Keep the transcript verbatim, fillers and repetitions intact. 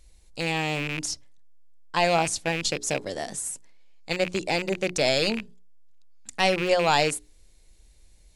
And I lost friendships over this. And at the end of the day, I realized